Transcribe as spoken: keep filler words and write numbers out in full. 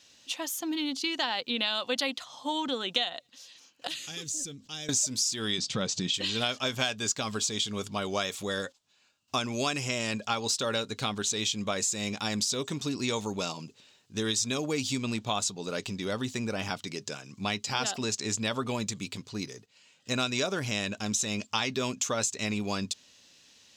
trust somebody to do that, you know, which I totally get. I have some I have some serious trust issues, and I've, I've had this conversation with my wife where on one hand, I will start out the conversation by saying, I am so completely overwhelmed. There is no way humanly possible that I can do everything that I have to get done. My task yeah. list is never going to be completed. And on the other hand, I'm saying I don't trust anyone. To-